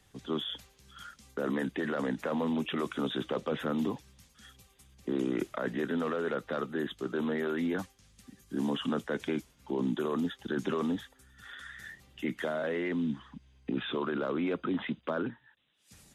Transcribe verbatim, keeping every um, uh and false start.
Nosotros realmente lamentamos mucho lo que nos está pasando. Eh, ayer en horas de la tarde, después del mediodía, tuvimos un ataque con drones, tres drones, que caen eh, sobre la vía principal